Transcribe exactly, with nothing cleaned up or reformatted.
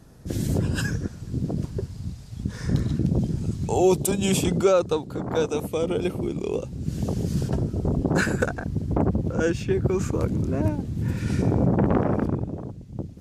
О, ты нифига, там какая-то форель хуйнула. Вообще кусок, бля.